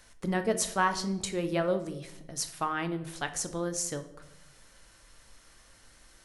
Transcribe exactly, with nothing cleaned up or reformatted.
The nuggets flatten to a yellow leaf as fine and flexible as silk.